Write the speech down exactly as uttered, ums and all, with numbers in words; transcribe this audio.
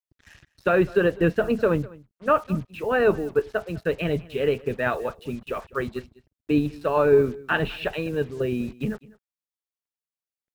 so sort of, there's something so, in, not enjoyable, but something so energetic about watching Joffrey just be so unashamedly, you know,